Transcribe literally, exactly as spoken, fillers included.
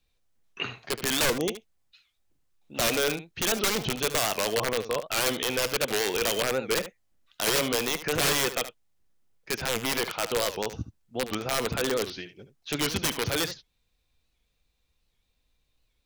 그 빌런이 나는 필연적인 존재다 라고 하면서 I'm inevitable 이라고 하는데 아이언맨이 그 사이에 딱 그 장비를 가져와서 모든 사람을 살려올 수 있는, 죽일 수도 있고 살릴 수